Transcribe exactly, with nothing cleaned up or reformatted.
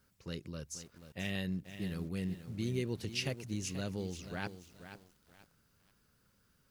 platelets, and you know when being able to check these levels rap